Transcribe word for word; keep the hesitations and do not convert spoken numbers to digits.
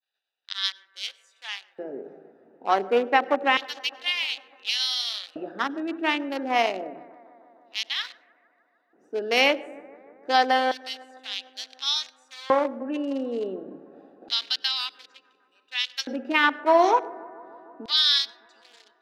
And this triangle, और कहीं पे आपको ट्रायंगल दिख रहा है? Here. यहाँ पे भी ट्रायंगल है, है ना? So let's color this triangle also green. तो अब बताओ आप मुझे कितने ट्रायंगल दिखे आपको?